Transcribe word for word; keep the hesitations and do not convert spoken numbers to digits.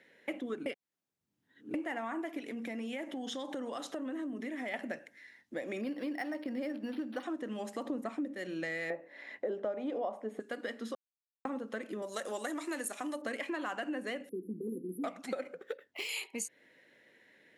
وال... انت لو عندك الامكانيات وشاطر واشطر منها المدير هياخدك. مين مين قال لك ان هي نزلت زحمه المواصلات وزحمه الطريق واصل الستات بقت تسوق زحمه الطريق؟ والله والله ما احنا اللي زحمنا الطريق، احنا اللي عددنا زاد في البلد اكتر.